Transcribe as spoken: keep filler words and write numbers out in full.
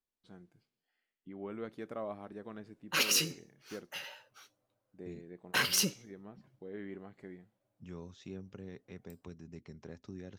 docentes. Y vuelve aquí a trabajar ya con ese tipo Sí, de, cierto, de, de sí. conocimientos y demás, puede vivir más que bien. Yo siempre, he pe- pues desde que entré a estudiar,